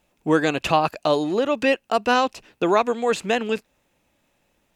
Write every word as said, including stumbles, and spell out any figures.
We're going to talk a little bit about the Robert Morris Men with